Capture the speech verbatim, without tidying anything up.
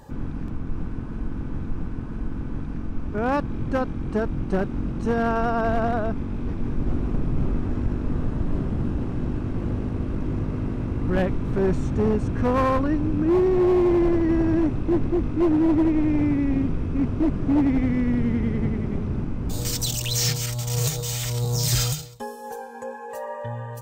Da, da, da, da, da. Breakfast is calling me.